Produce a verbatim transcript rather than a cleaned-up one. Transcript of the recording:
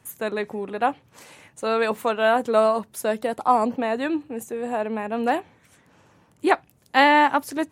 eller kolera. Så vi oppfordrer deg til å oppsøke et annet medium hvis du vil høre mer om det. Ja, eh, absolutt.